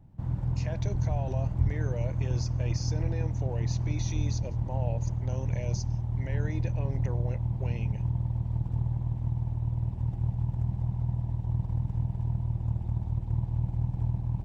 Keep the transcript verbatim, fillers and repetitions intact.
Catocala mira is a synonym for a species of moth known as married underwing.